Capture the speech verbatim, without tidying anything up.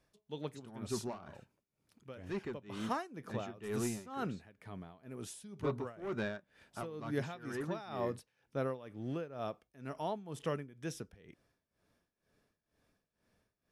looked like it was going to snow. But, but behind the clouds, the sun anchors. had come out, and it was super but bright. Before that, so you have these clouds that are like lit up, and they're almost starting to dissipate.